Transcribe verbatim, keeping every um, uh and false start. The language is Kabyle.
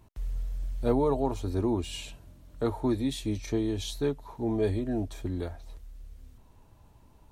Awal ɣur-s drus, akud-is yečča-as-t akk umahil n tfellaḥt.